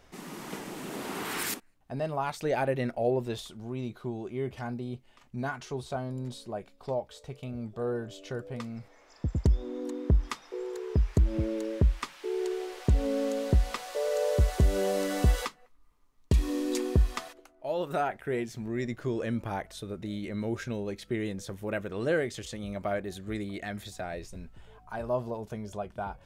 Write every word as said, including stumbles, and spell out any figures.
And then lastly, added in all of this really cool ear candy, natural sounds like clocks ticking, birds chirping. All of that creates some really cool impact so that the emotional experience of whatever the lyrics are singing about is really emphasized, and I love little things like that.